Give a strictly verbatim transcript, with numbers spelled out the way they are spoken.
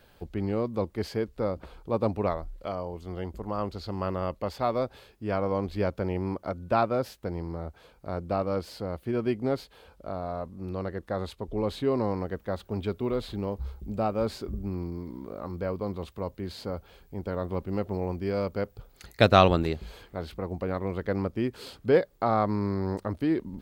Opinió del que ha estat eh, la temporada. Eh, us ens informàvem la setmana passada i ara doncs ja tenim eh, dades, tenim eh, dades eh, fidedignes, eh, no en aquest cas especulació, no en aquest cas conjectures, sinó dades mm, en veu doncs, dels propis eh, integrants de la Pimec. Molt bon dia, Pep. Què tal? Bon dia. Gràcies per acompanyar-nos aquest matí. Bé, um, en fi,